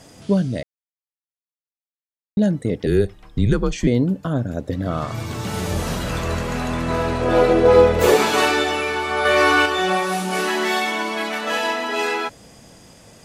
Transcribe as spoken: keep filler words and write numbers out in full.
වන්නේ. ලන්තයට නිල වශයෙන් ආරාධනා.